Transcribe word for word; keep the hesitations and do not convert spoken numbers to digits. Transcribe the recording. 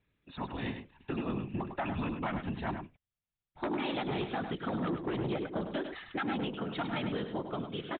Số thuế tương ứng mức tăng hơn ba mươi phần trăm. Hôm nay là ngày giao dịch không đổi quyền nhận cổ tức năm hai nghìn không trăm hai mươi của công ty phát